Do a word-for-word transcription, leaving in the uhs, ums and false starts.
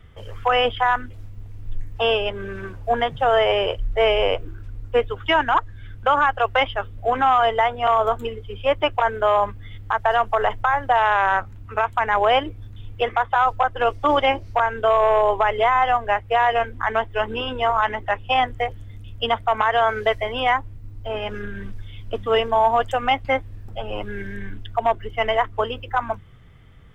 fue ya eh, un hecho de, de que sufrió, ¿no? Dos atropellos, uno el año dos mil diecisiete cuando mataron por la espalda a Rafa Nahuel, y el pasado cuatro de octubre cuando balearon, gasearon a nuestros niños, a nuestra gente, y nos tomaron detenidas. Eh, estuvimos ocho meses eh, como prisioneras políticas